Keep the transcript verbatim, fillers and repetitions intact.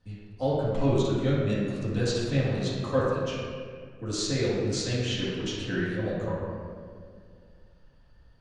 all composed of young men of the best families in Carthage, were to sail in the same ship which carried Hamilcar.